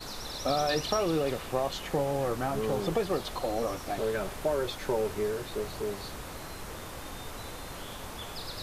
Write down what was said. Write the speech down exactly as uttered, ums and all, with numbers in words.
Uh, it's probably like a frost troll or a mountain mm. troll, someplace where it's cold, I would think. So we got a forest troll here, so this is